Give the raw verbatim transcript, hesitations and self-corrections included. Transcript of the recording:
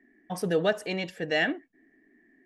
also the what's in it for them.